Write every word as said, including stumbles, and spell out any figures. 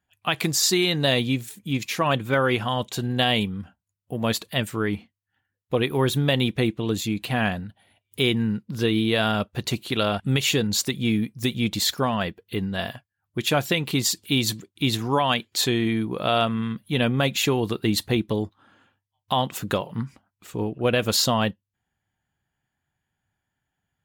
I can see in there you've you've tried very hard to name almost everybody, or as many people as you can, in the uh, particular missions that you that you describe in there, which I think is is is right to um, you know make sure that these people aren't forgotten for whatever side.